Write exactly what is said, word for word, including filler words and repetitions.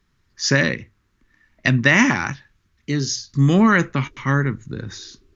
say. And that is more at the heart of this